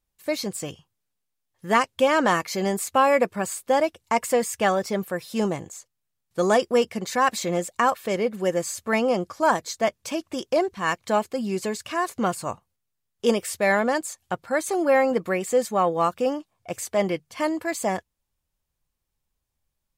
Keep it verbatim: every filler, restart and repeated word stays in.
efficiency. That G A M action inspired a prosthetic exoskeleton for humans. The lightweight contraption is outfitted with a spring and clutch that take the impact off the user's calf muscle. In experiments, a person wearing the braces while walking expended ten percent